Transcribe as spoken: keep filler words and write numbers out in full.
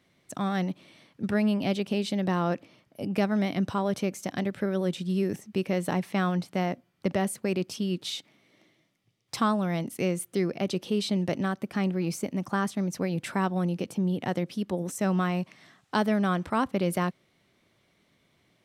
on bringing education about government and politics to underprivileged youth, because I found that the best way to teach tolerance is through education, but not the kind where you sit in the classroom. It's where you travel and you get to meet other people. So my other nonprofit is actually